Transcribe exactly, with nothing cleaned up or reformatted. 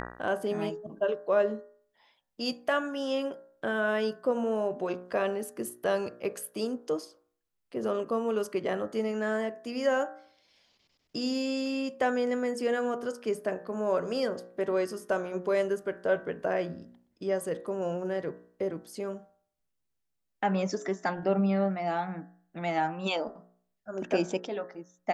así Ay, mismo, tal cual. Y también hay como volcanes que están extintos, que son como los que ya no tienen nada de actividad. Y también le mencionan otros que están como dormidos, pero esos también pueden despertar, ¿verdad? Y, y hacer como una eru- erupción. a mí esos que están dormidos me dan, me dan miedo, A mí porque también. dice que lo que está